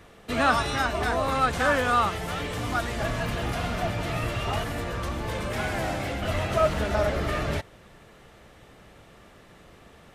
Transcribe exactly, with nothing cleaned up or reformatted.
你看，哇，全人啊！